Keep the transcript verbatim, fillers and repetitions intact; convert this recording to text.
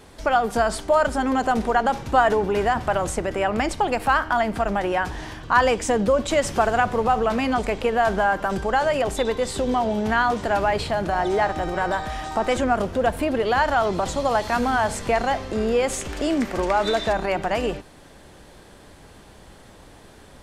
Per als esports en una temporada per oblidar per al C B T, almenys pel que fa a la infermeria. Àlex Dotxes perdrà probablement el que queda de temporada i el C B T suma una altra baixa de llarga durada. Pateix una ruptura fibrilar al bessó de la cama esquerra i és improbable que reaparegui.